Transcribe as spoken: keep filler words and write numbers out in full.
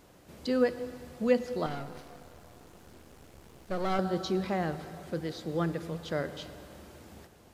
Do it with love, the love that you have for this wonderful church.